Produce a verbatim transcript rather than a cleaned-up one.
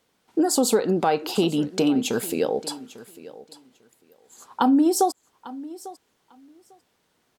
And this was written by Katie Dangerfield. A measles, a measles, a measles.